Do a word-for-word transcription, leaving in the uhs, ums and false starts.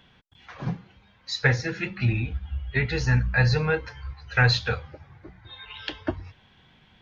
Specifically, it is an azimuth thruster.